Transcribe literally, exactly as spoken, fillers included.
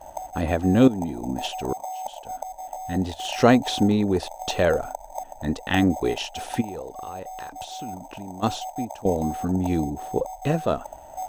I have known you, Mister Rochester, and it strikes me with terror and anguish to feel I absolutely must be torn from you forever.